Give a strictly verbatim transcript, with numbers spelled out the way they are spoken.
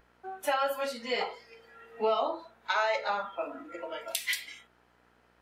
Tell us what you did. Well, I, uh, hold on, let me go back up.